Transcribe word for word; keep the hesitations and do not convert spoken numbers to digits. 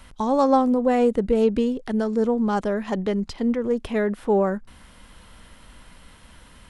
All along the way, the baby and the little mother had been tenderly cared for.